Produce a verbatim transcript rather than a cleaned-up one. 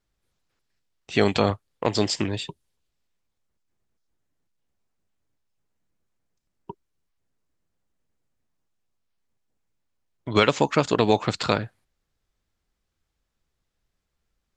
Hier und da. Ansonsten nicht. World of Warcraft oder Warcraft drei?